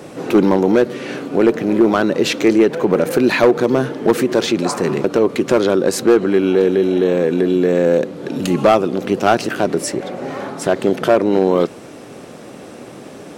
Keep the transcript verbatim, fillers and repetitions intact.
المنظومات، ولكن اليوم عندنا اشكاليات كبرى في الحوكمه وفي ترشيد الاستهلاك. تو كي ترجع الاسباب لبعض الانقطاعات اللي قاعده تصير، ساعه كي نقارنوا